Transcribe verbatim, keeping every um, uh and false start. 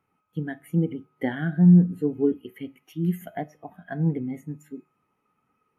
Die Maxime liegt darin, sowohl effektiv als auch angemessen zu